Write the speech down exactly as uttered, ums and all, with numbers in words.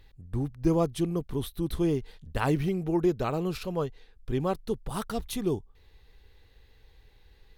ডুব দেওয়ার জন্য প্রস্তুত হয়ে ডাইভিং বোর্ডে দাঁড়ানোর সময় প্রেমার তো পা কাঁপছিল।